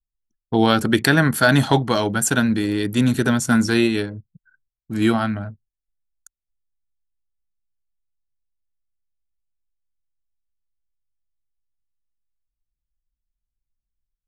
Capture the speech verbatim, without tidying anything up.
هو طب بيتكلم في أنهي حقبة، أو مثلا بيديني كده مثلا زي فيو عنه؟